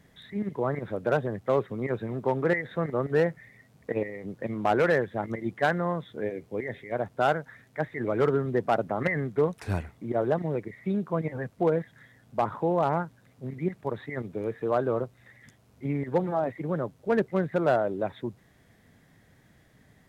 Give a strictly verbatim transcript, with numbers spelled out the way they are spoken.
cinco años atrás en Estados Unidos en un congreso en donde eh, en valores americanos eh, podía llegar a estar casi el valor de un departamento, claro. Y hablamos de que cinco años después bajó a un diez por ciento de ese valor, y vos me vas a decir, bueno, ¿cuáles pueden ser la, las